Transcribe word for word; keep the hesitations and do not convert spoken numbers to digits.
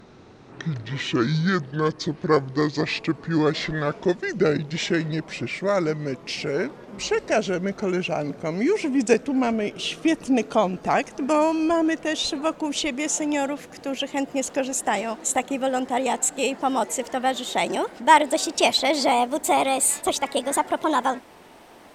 Dzisiaj jedna co prawda zaszczepiła się na kowida i dzisiaj nie przyszła, ale my trzy przekażemy koleżankom. Już widzę, tu mamy świetny kontakt, bo mamy też wokół siebie seniorów, którzy chętnie skorzystają z takiej wolontariackiej pomocy w towarzyszeniu. Bardzo się cieszę, że W C R S coś takiego zaproponował.